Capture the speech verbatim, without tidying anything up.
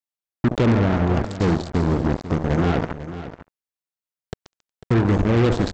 Cámara a las seis de nuestro Granada. El guerrero se